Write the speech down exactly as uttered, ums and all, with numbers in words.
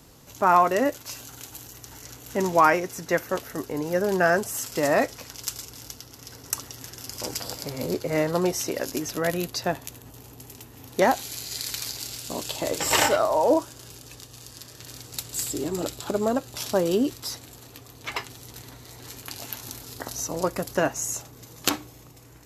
about it and why it's different from any other non-stick. Okay, and let me see, are these ready to, yep. Okay, so, let's see, I'm going to put them on a plate. So look at this.